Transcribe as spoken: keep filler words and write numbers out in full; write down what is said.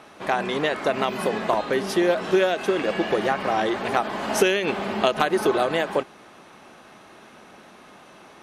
การนี้เนี่ยจะนำส่งต่อไปเชื่อเพื่อช่วยเหลือผู้ป่วยยากไร้นะครับซึ่งท้ายที่สุดแล้วเนี่ยคน